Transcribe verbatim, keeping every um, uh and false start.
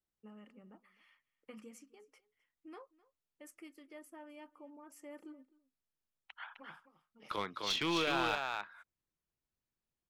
la berrionda. El día siguiente, no, es que yo ya sabía cómo hacerlo. ¡Conchuda!